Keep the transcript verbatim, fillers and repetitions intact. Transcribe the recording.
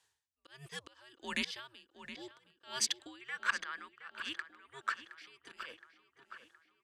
बंध बहल ओडिशा में ओडिशा में कास्ट कोयला खदानों का एक प्रमुख क्षेत्र है।